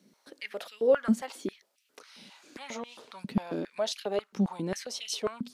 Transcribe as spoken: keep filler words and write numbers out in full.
Et votre rôle dans celle-ci? Bonjour, donc euh, moi je travaille pour une association